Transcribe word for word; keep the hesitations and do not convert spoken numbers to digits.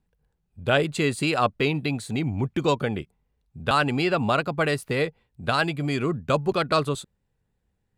దయచేసి ఆ పెయింటింగ్స్ని ముట్టుకోకండి! దాని మీద మరక పడేస్తే దానికి మీరు డబ్బు కట్టాల్సొస్